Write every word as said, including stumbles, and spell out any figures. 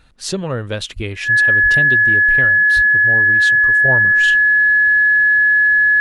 Similar investigations have attended the appearance of more recent performers.